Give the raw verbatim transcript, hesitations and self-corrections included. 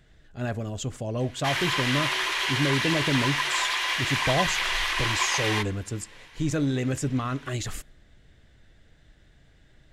and everyone else will follow. Southeast done that. He's made them like a mates, which is boss, but he's so limited. He's a limited man, and he's a